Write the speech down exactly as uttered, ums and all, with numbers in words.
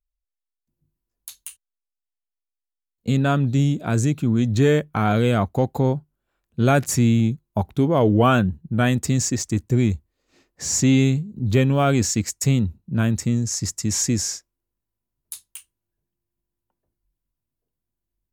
Nnamdi Azikiwe jẹ́ ààrẹ àkọ́kọ́ láti October first, nineteen sixty-three sí January sixteenth, nineteen sixty-six.